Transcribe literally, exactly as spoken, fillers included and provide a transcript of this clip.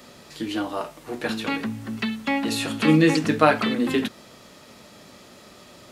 qui viendra vous perturber. Et surtout, n'hésitez pas à communiquer tout